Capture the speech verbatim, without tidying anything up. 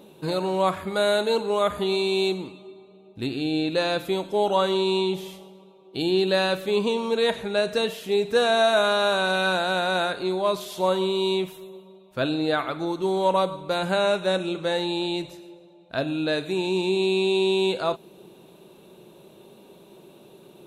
الرحمن الرحيم لإيلاف قريش إيلافهم رحلة الشتاء والصيف فليعبدوا رب هذا البيت الذي